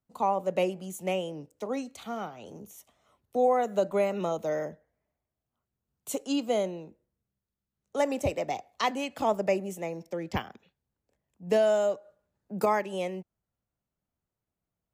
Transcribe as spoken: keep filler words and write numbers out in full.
call the baby's name three times for the grandmother to even, let me take that back. I did call the baby's name three times. The guardian